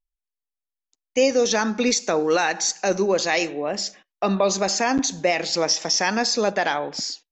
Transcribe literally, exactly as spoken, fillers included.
Té dos amplis teulats a dues aigües amb els vessants vers les façanes laterals.